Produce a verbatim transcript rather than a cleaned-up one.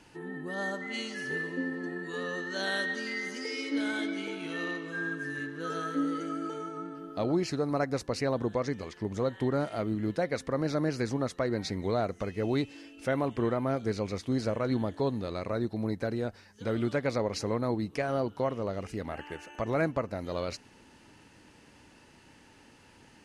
Avui, Ciutat Maragda especial a propòsit dels clubs de lectura a biblioteques, però a més a més des d'un espai ben singular, perquè avui fem el programa des dels estudis de Ràdio Maconda, la ràdio comunitària de biblioteques a Barcelona, ubicada al cor de la García Márquez. Parlarem, per tant, de la